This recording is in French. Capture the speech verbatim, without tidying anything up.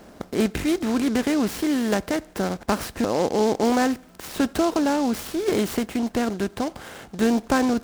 Et puis de vous libérer aussi la tête, parce qu'on on a ce tort-là aussi, et c'est une perte de temps, de ne pas noter